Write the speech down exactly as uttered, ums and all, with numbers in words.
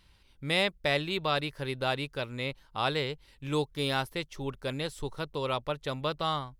में पैह्‌ली बारी खरीदारी करने आह्‌ले लोकें आस्तै छूट कन्नै सुखद तौरा पर चंभत आं।